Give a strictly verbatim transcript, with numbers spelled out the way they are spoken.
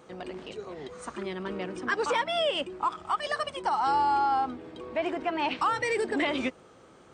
malagkit. Sa kanya naman meron sa... Abo si Ami! Okay lang kami dito. Um, very good kami. Oh, very good kami. Very good.